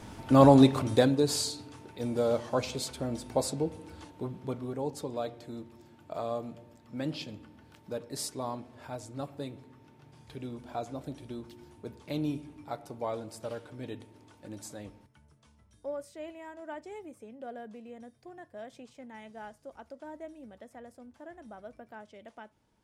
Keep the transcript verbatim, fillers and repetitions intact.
not only condemn this in the harshest terms possible, but we would also like to um, mention that Islam has nothing to do has nothing to do with any act of violence that are committed in its name. ඕස්ට්‍රේලියානු රජය විසින් dollar බිලියන තුනක ශිෂ්‍ය ණය ගාස්තු අතුගා දැමීමට සැලසුම් කරන බව ප්‍රකාශයට පත්